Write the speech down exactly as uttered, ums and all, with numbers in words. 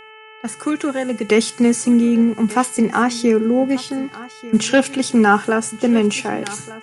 Das kulturelle Gedächtnis hingegen umfasst den archäologischen und schriftlichen Nachlass der Menschheit.